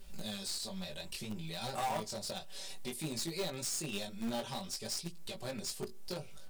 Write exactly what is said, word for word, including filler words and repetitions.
eh, som är den kvinnliga. Ja. Liksom så här. Det finns ju en scen när han ska slicka på hennes fötter.